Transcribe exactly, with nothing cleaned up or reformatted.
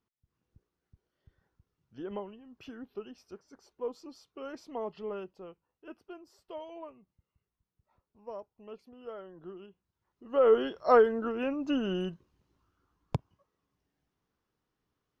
The ammonium Pu thirty-six explosive space modulator. It's been stolen. That makes me angry. Very angry indeed.